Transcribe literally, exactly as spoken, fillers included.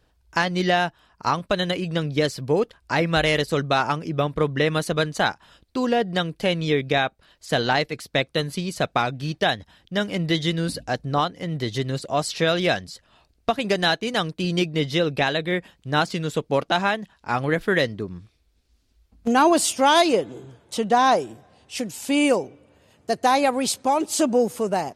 Anila, ang pananaig ng Yes Vote ay mareresolba ang ibang problema sa bansa tulad ng ten-year gap sa life expectancy sa pagitan ng indigenous at non-indigenous Australians. Pakinggan natin ang tinig ni Jill Gallagher na sinusuportahan ang referendum. No Australian today should feel that they are responsible for that.